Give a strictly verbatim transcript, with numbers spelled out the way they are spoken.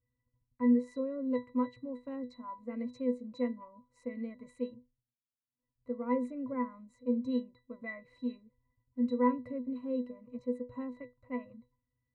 and the soil looked much more fertile than it is in general so near the sea. The rising grounds, indeed, were very few, and around Copenhagen it is a perfect plain,